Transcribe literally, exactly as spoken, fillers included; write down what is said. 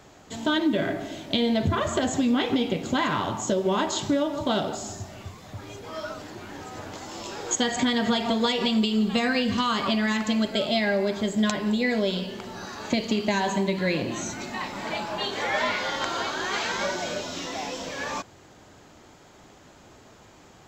Thunder, and in the process we might make a cloud, so watch real close. So that's kind of like the lightning being very hot interacting with the air, which is not nearly fifty thousand degrees.